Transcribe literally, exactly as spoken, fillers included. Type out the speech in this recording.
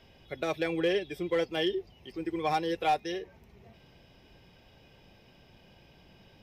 खड्डा असल्यामुळे दिसून पडत नाही, इकडून तिकडून वाहने येत राहते।